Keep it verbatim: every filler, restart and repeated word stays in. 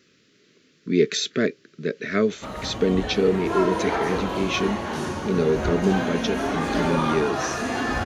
We expect that health expenditure may overtake education in our government budget in coming years.